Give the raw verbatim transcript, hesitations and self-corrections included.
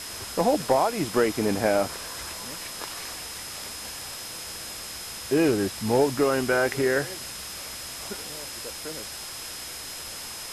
The whole body's breaking in half. Ew, there's mold growing back here.